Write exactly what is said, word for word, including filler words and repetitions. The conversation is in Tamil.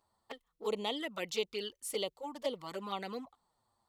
ஒரு நல்ல பட்ஜெட்டில் சில கூடுதல் வருமானமும்